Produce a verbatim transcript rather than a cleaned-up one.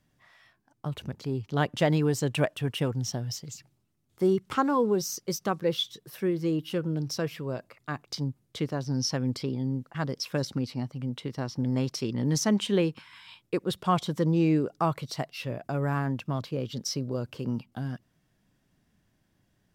ultimately, like Jenny, was a director of Children's Services. The panel was established through the Children and Social Work Act in two thousand seventeen and had its first meeting, I think, in two thousand eighteen. And essentially, it was part of the new architecture around multi-agency working uh,